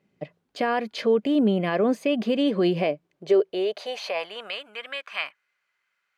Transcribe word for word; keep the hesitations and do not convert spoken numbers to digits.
चार छोटी मीनारों से घिरी हुई है जो एक ही शैली में निर्मित हैं।